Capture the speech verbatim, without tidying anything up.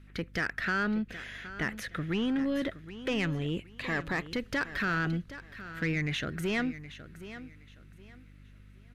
chiropractic dot com. That's greenwood family chiropractic dot com for your initial exam.